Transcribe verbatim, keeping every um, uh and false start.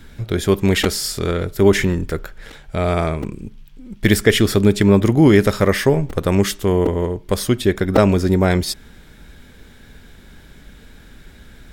То есть вот мы сейчас, ты очень так перескочил с одной темы на другую, и это хорошо, потому что, по сути, когда мы занимаемся